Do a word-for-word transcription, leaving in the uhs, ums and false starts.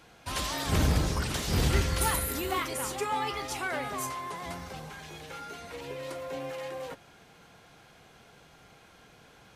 You destroyed a turret.